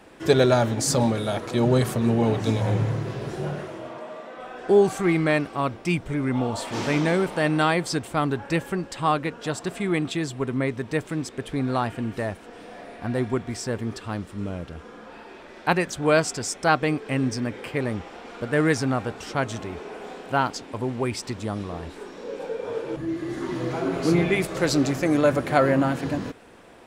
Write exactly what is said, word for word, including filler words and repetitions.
Still alive in somewhere, like you're away from the world, innit? All three men are deeply remorseful. They know if their knives had found a different target just a few inches would have made the difference between life and death, and they would be serving time for murder. At its worst, a stabbing ends in a killing, but there is another tragedy, that of a wasted young life. When you leave prison, do you think you'll ever carry a knife again?